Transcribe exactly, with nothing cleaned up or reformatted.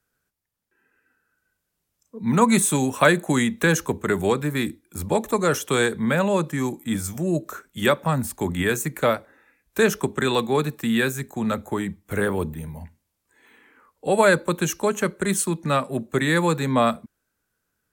Mnogi su haikui teško prevodivi zbog toga što je melodiju i zvuk japanskog jezika teško prilagoditi jeziku na koji prevodimo. Ova je poteškoća prisutna u prijevodima